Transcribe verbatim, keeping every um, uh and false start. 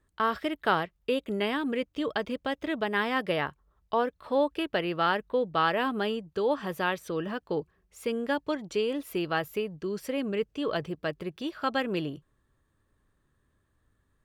आख़िरकार एक नया मृत्यु अधिपत्र बनाया गया और खो के परिवार को बारह मई दो हज़ार सोलह को सिंगापुर जेल सेवा से दूसरे मृत्यु अधिपत्र की खबर मिली।